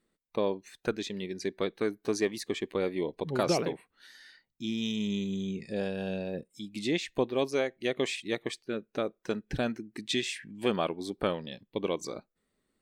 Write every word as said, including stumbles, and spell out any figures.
To wtedy się mniej więcej, to, to zjawisko się pojawiło, podcastów. I, e, I gdzieś po drodze jakoś, jakoś te, ta, ten trend gdzieś wymarł zupełnie po drodze.